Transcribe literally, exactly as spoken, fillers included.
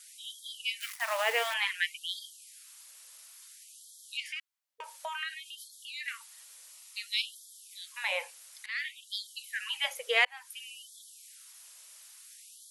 Se robaron el matrimonio. Y eso por la necesidad. Y mi familia se quedaron sin